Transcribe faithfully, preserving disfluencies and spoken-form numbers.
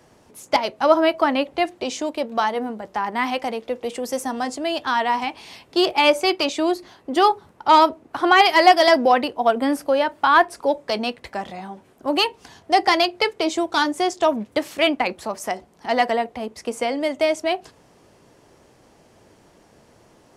Type. अब हमें connective tissue के बारे में बताना है। कनेक्टिव टिश्यू से समझ में ही आ रहा है कि ऐसे टिश्यूज़ जो आ, हमारे अलग अलग बॉडी ऑर्गन्स को या पार्ट्स को कनेक्ट कर रहे हों। Okay, the connective tissue consist of different types of cell. अलग अलग टाइप्स के सेल मिलते हैं इसमें।